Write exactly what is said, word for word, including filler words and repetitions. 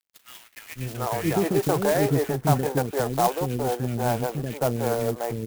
No, yeah, it is okay. It is something that we are proud of. Uh, that we can uh, make